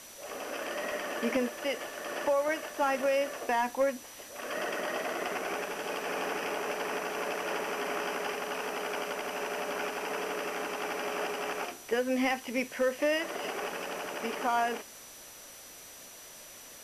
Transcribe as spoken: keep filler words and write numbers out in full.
You can stitch forwards, sideways, backwards. Doesn't have to be perfect because